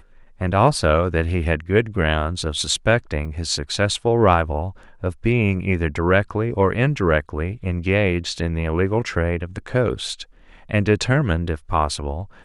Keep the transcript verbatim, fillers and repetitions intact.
and also that he had good grounds of suspecting his successful rival of being either directly or indirectly engaged in the illegal trade of the coast, and determined, if possible,